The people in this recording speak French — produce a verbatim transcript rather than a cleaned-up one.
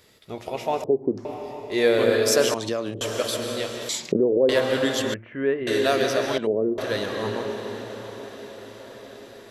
Donc franchement, trop cool. Et euh, ça, j'en garde une super souvenir. Le Royal de Luxe me tuait, et là récemment, ils l'ont rajouté là il y a un an.